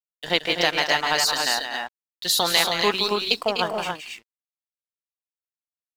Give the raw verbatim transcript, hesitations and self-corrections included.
répéta madame Rasseneur, de son air poli et convaincu.